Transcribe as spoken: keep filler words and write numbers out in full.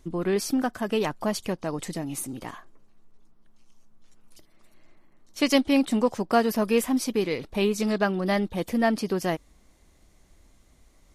안보를 심각하게 약화시켰다고 주장했습니다. 시진핑 중국 국가주석이 삼십일 일 베이징을 방문한 베트남 지도자